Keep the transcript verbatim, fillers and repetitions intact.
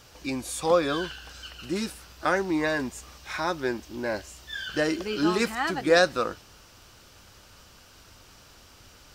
in soil, these army ants haven't nests. They, they live together.